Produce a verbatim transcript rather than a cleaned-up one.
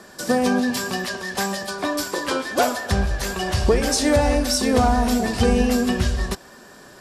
When, when she rapes you, I'm clean.